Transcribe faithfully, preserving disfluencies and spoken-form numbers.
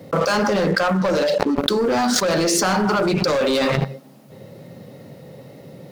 importante en el campo de la escultura fue Alessandro Vittoria.